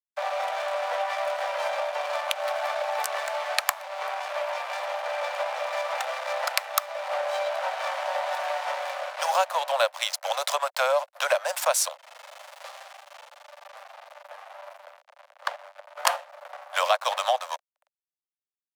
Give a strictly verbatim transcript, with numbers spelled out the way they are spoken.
Nous raccordons la prise pour notre moteur de la même façon. Le raccordement de vos